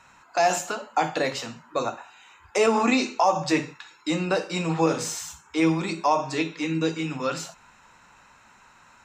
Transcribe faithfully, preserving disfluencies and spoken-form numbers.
काय असतं? अट्रॅक्शन. बघा, every object in the inverse every object in the inverse